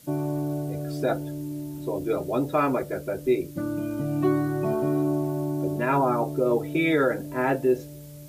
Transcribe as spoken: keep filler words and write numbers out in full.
except, so I'll do that one time like that, that D. But now I'll go here and add this